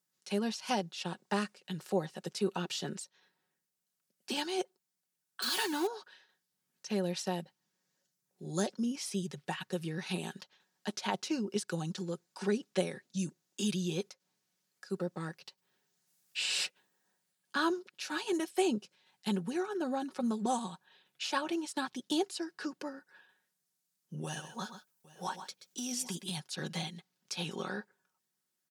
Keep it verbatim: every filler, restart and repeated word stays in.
Taylor's head shot back and forth at the two options. Damn it, I don't know, Taylor said. Let me see the back of your hand. A tattoo is going to look great there, you idiot, Cooper barked. Shh, I'm trying to think, and we're on the run from the law. Shouting is not the answer, Cooper. Well, what is the answer then, Taylor?